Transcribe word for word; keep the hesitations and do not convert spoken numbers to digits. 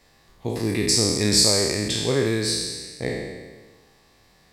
hopefully get some insight into what it is. Hey.